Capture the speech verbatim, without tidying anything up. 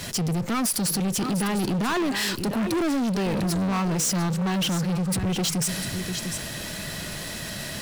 в дев'ятнадцятому столітті і далі, і далі, то культура завжди розвивалася в межах якихось політичних